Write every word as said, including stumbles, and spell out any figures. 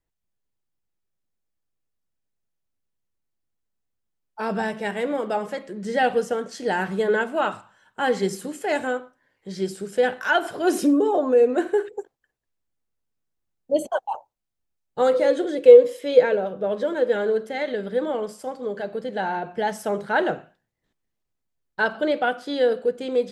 Ah bah carrément. Bah en fait, déjà le ressenti là, a rien à voir. Ah, j'ai souffert, hein. J'ai souffert affreusement même. Mais ça, en quinze jours, j'ai quand même fait. Alors, bah, déjà, on avait un hôtel vraiment dans le centre, donc à côté de la place centrale. Après, on est parti euh, côté